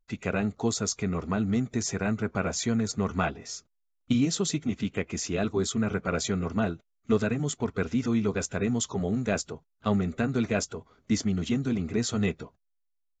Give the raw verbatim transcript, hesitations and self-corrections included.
significarán cosas que normalmente serán reparaciones normales. Y eso significa que si algo es una reparación normal, lo daremos por perdido y lo gastaremos como un gasto, aumentando el gasto, disminuyendo el ingreso neto.